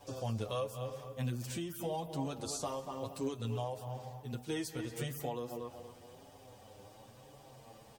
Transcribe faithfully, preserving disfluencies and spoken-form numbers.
upon the earth, and if the tree fall toward the south or toward the north, in the place where the tree falleth,